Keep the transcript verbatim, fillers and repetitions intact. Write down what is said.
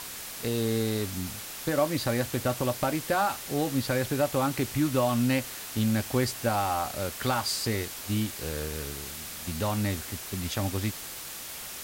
eh, però mi sarei aspettato la parità, o mi sarei aspettato anche più donne in questa eh, classe di, eh, di donne, diciamo così,